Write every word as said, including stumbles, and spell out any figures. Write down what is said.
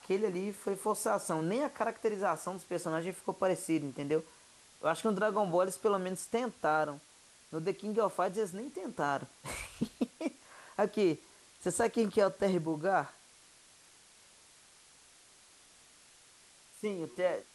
aquele ali foi forçação. Nem a caracterização dos personagens ficou parecida, entendeu? Eu acho que no Dragon Ball eles pelo menos tentaram. No The King of Fighters eles nem tentaram. Aqui, você sabe quem que é o Terry Bugard? Sim, o Ter